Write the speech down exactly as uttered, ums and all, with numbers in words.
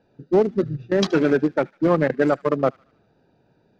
Il corso di Scienze dell'Educazione e della Formazione